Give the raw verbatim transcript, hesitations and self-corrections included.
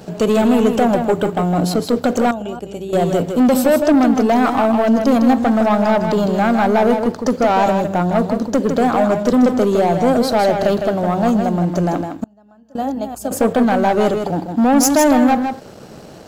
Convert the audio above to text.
தெரியாம இழுத்து அவங்க போட்டுப்பாங்க. ஸோ தூக்கத்துல அவங்களுக்கு தெரியாது. இந்த ஃபோர்த் மந்த்ல அவங்க வந்துட்டு என்ன பண்ணுவாங்க அப்படின்னா நல்லாவே குத்துக்க ஆரம்பிப்பாங்க. குத்துக்கிட்டு அவங்க திரும்ப தெரியாது. ஸோ அதை ட்ரை பண்ணுவாங்க இந்த மந்த்ல. இந்த மந்த்ல நெக்ஸ்ட் சப்போர்ட் நல்லாவே இருக்கும். மோஸ்டா என்ன